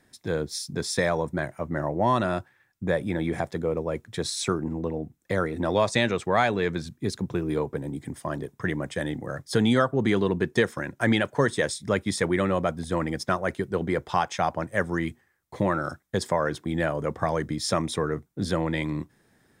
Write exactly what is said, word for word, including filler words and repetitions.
the the sale of mar- of marijuana, that, you know, you have to go to like just certain little areas. Now, Los Angeles, where I live, is is completely open and you can find it pretty much anywhere. So New York will be a little bit different. I mean, of course, yes, like you said, we don't know about the zoning. It's not like you, there'll be a pot shop on every corner as far as we know. There'll probably be some sort of zoning